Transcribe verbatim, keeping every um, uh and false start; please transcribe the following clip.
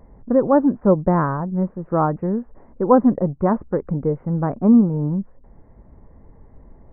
But it wasn't so bad, Missus Rogers. It wasn't a desperate condition by any means.